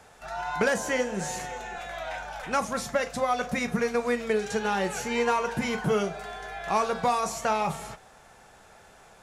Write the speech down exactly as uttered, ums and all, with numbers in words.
Blessings. Enough respect to all the people in the windmill tonight. Seeing all the people, all the bar staff.